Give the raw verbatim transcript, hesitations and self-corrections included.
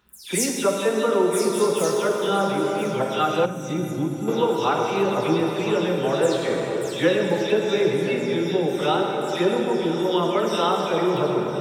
ત્રીસ સપ્ટેમ્બર ઓગણીસો સડસઠના દિવસની ભટનાગર સિંહ ભૂતપૂર્વ ભારતીય અભિનેત્રી અને મોડેલ છે, જેણે મુખ્યત્વે હિન્દી ફિલ્મો ઉપરાંત તેલુગુ ફિલ્મોમાં પણ કામ કર્યું હતું.